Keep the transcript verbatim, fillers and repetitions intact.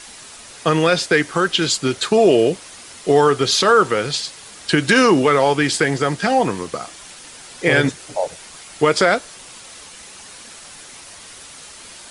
unless they purchase the tool or the service to do what all these things I'm telling them about. And what's that?